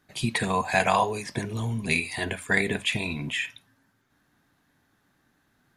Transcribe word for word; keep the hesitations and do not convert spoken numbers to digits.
Akito had always been lonely and afraid of change.